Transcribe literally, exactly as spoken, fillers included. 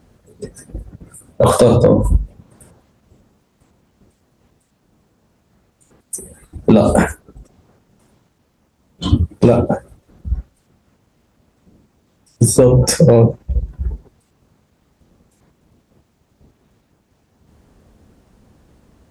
اخترت أهو. لا. لا. بالظبط اه.